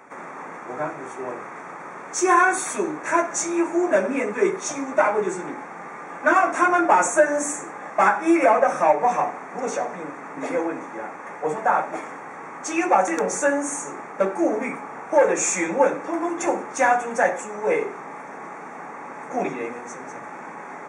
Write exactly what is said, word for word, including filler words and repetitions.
我刚才不说了，家属他几乎能面对，几乎大部分就是你。然后他们把生死、把医疗的好不好，如果小病你没有问题啊，我说大病，几乎把这种生死的顾虑或者询问，通通就加诸在诸位护理人员身上。